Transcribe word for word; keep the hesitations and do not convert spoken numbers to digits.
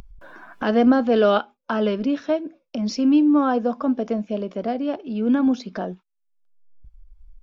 Además de los alebrijes en sí mismos hay dos competencias literarias y una musical.